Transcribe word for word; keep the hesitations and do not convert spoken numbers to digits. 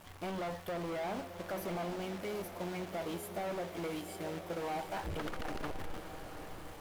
En la actualidad, ocasionalmente es comentarista de la televisión croata El Canal.